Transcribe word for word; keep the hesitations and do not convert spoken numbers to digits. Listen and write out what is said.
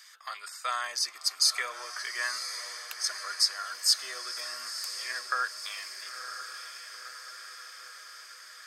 On the thighs, you get some scale work again. Some parts that aren't scaled again. The inner part and